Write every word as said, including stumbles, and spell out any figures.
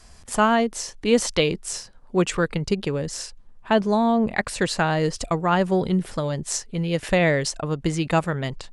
Besides, the estates, which were contiguous, had long exercised a rival influence in the affairs of a busy government,